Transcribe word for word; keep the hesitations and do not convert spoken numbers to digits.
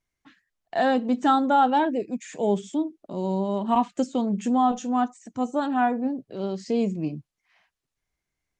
Evet, bir tane daha ver de üç olsun. Oo, hafta sonu cuma, cumartesi, pazar her gün e, şey izleyeyim.